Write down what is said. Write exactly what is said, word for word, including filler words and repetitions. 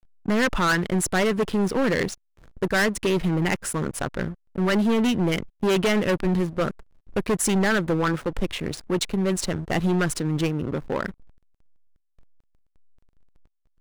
Thereupon, in spite of the king's orders, the guards gave him an excellent supper, and when he had eaten it, he again opened his book, but could see none of the wonderful pictures, which convinced him that he must have been dreaming before.